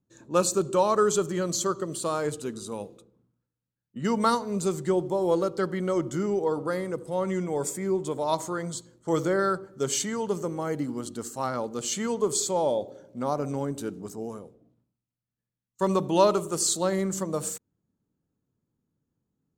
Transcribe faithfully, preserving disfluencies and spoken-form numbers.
lest the daughters of the uncircumcised exult. You mountains of Gilboa, let there be no dew or rain upon you, nor fields of offerings, for there the shield of the mighty was defiled, the shield of Saul not anointed with oil. From the blood of the slain, from the